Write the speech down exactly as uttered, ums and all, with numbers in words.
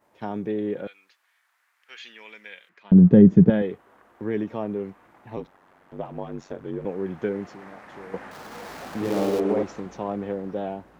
can be, and pushing your limit kind of day to day really kind of helps that mindset that you're not really doing too much, or you know, wasting time here and there.